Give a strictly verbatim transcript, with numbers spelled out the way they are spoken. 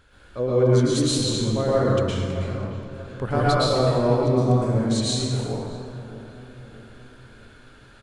Oh, it is useless to inquire into your account. Perhaps I will always know the news you seek for.